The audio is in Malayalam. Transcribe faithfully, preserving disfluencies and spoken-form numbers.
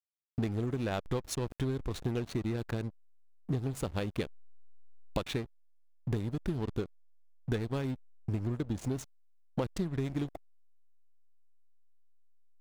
നിങ്ങളുടെ ലാപ്ടോപ്പ് സോഫ്റ്റ്വെയർ പ്രശ്നങ്ങൾ ശരിയാക്കാൻ ഞങ്ങൾ സഹായിക്കാം. പക്ഷേ ദൈവത്തെ ഓർത്ത് ദയവായി നിങ്ങളുടെ ബിസിനസ് മറ്റെവിടെയെങ്കിലും